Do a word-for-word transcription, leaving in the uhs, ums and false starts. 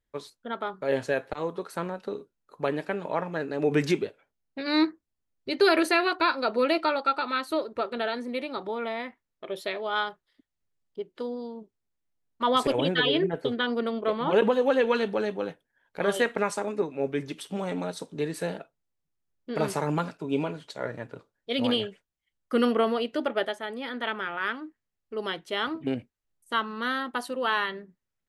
Terus Kenapa? kayak yang saya tahu tuh ke sana tuh kebanyakan orang main naik mobil jeep ya. Mm-mm. Itu harus sewa, Kak. Nggak boleh kalau kakak masuk bawa kendaraan sendiri, nggak boleh. Harus sewa. Gitu. Mau aku Sewanya udah ceritain gimana tuh? tentang Gunung Ya, Bromo? boleh, boleh, boleh, boleh, boleh, boleh. Karena Oh, saya iya. penasaran tuh mobil jeep semua yang masuk. Jadi saya Mm-mm. penasaran banget tuh gimana tuh caranya tuh Jadi gini, semuanya. Gunung Bromo itu perbatasannya antara Malang, Lumajang, Hmm. sama Pasuruan.